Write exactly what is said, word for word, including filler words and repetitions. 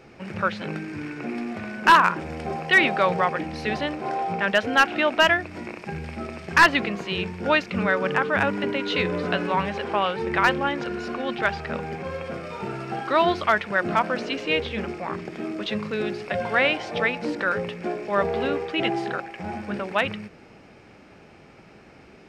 person. Ah! There you go, Robert and Susan. Now doesn't that feel better? As you can see, boys can wear whatever outfit they choose, as long as it follows the guidelines of the school dress code. Girls are to wear proper C C H uniform, which includes a gray straight skirt or a blue pleated skirt with a white